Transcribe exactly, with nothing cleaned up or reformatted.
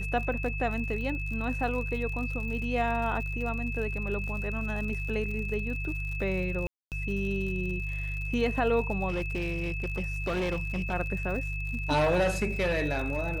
está perfectamente bien. No es algo que yo consumiría activamente de que me lo pondría en una de mis playlists de YouTube, pero sí, sí es algo como de que, que pues tolero en parte, ¿sabes? Ahora sí que de la moda